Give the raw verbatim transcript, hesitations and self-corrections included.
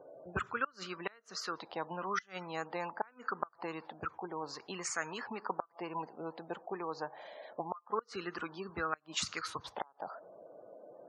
Туберкулезом является все-таки обнаружение ДНК микобактерий туберкулеза или самих микобактерий туберкулеза в мокроте или других биологических субстратах.